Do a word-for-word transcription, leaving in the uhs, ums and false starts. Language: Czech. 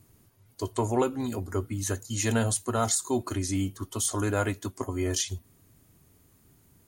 Toto volební období zatížené hospodářskou krizí tuto solidaritu prověří.